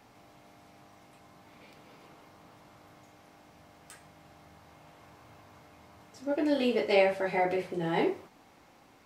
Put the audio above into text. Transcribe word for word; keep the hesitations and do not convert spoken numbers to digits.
So we're going to leave it there for her bit for now.